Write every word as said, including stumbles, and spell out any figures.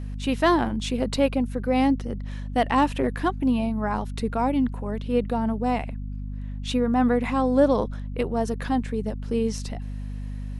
She found she had taken for granted that after accompanying Ralph to Gardencourt he had gone away. She remembered how little it was a country that pleased him.